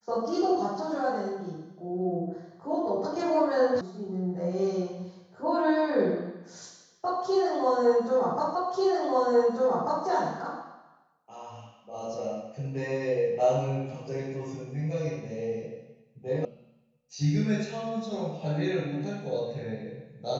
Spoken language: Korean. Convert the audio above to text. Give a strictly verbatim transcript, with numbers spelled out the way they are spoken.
그래서 끼도 받쳐줘야 되는 게 있고 그것도 어떻게 보면 줄 수 있는데 그거를 썩히는 거는 좀 아깝 썩히는 거는 좀 아깝지 않을까? 아, 맞아. 근데 나는 갑자기 또 든 생각인데, 내가 지금의 차은우처럼 관리를 못할 것 같아. 나